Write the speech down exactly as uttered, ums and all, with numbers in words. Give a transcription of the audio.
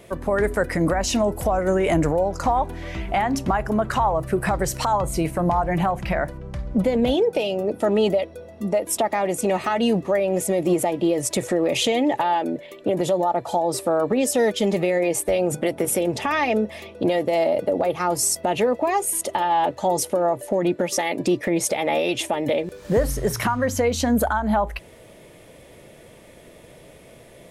Reporter for Congressional Quarterly and Roll Call, and Michael McAuliffe, who covers policy for Modern Healthcare. The main thing for me that that stuck out is, you know, how do you bring some of these ideas to fruition? Um, you know, there's a lot of calls for research into various things, but at the same time, you know, the, the White House budget request uh, calls for a forty percent decrease to N I H funding. This is Conversations on Healthcare.